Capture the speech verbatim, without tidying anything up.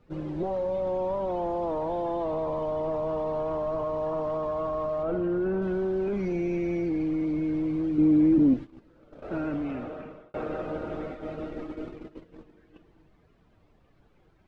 ضالين آمين.